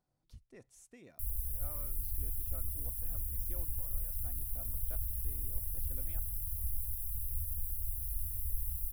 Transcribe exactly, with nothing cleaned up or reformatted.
riktigt stel. Alltså, jag skulle ut och köra en återhämtningsjogg bara och jag sprang i fem trettio i åtta kilometer.